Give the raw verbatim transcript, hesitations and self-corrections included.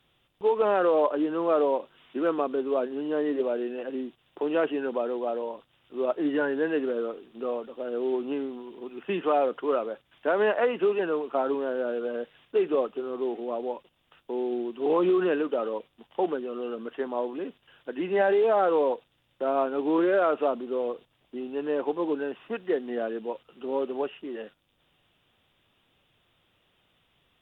ကိုကတော့အရင်ကတော့ဒီဘက်မှာပဲသူကညဉ့်ညမ်းရေးတွေပါတယ်နဲ့အဲဒီဖုန်ချရှင်တို့ဘာတို့ကတော့သူကအေဂျင့်တွေနဲ့ကြတယ်တော့တခါဟိုညဟိုစီဆွားတော့ထိုးတာပဲဒါပေမဲ့အဲ့ဒီထိုးတဲ့အခါတုန်းကလည်းပဲသိတော့ကျွန်တော်တို့ဟိုပါပေါ့ဟိုသဘောရိုးနဲ့လောက်တာတော့ဟုတ်မယ်ကျွန်တော်တို့မထင်ပါဘူးလေဒီနေရာတွေကတော့ဒါငကိုရဲအစပြီးတော့ဒီနည်းနည်းဟိုဘက်ကလည်းရှစ်တဲ့နေရာတွေပေါ့သဘောသဘောရှိတယ်